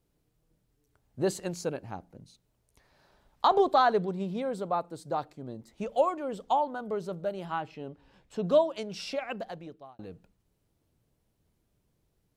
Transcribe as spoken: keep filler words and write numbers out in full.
This incident happens. Abu Talib, when he hears about this document, he orders all members of Bani Hashim to go in Shi'b Abi Talib.